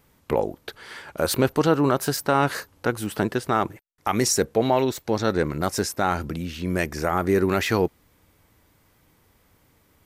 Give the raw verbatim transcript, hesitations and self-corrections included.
plout. Jsme v pořadu Na cestách, tak zůstaňte s námi. A my se pomalu s pořadem Na cestách blížíme k závěru našeho